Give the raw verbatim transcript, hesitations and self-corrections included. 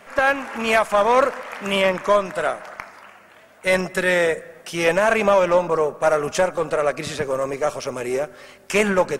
están ni a favor ni en contra. Entre quien ha arrimado el hombro para luchar contra la crisis económica, José María, ¿qué es lo que